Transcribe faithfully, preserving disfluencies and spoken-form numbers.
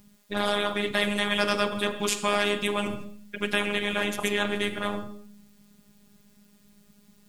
अभी टाइम नहीं मिला था तब जब पुष्पा आई थी वन, अभी टाइम नहीं मिला इसके लिए अभी देख रहा हूँ।